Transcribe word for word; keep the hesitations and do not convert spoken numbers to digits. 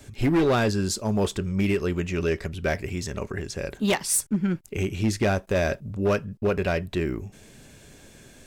He realizes almost immediately when Julia comes back that he's in over his head. Yes. Mm-hmm. He's got that, what, what did I do?